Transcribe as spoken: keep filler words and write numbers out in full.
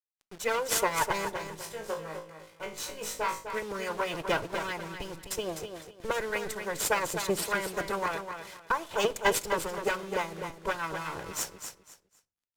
Joe saw Adam and Stiggleman, and she stalked grimly away to get wine and beef tea, muttering to herself as she slammed the door, "I hate estimating young men with brown eyes."